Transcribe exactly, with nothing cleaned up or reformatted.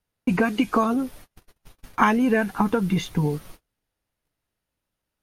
He got the call. Ali ran out of the store.